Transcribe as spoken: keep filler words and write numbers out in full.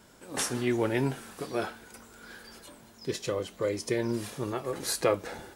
That's the new one in. Got the discharge brazed in, and that little stub